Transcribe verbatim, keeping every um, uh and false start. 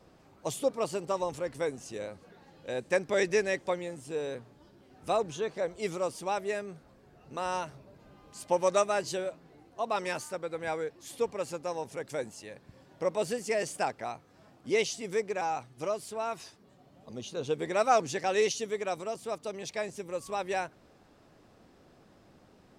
o stuprocentową frekwencję. Ten pojedynek pomiędzy Wałbrzychem i Wrocławiem ma spowodować, że oba miasta będą miały stuprocentową frekwencję. Propozycja jest taka, jeśli wygra Wrocław, a myślę, że wygra Wałbrzych, ale jeśli wygra Wrocław, to mieszkańcy Wrocławia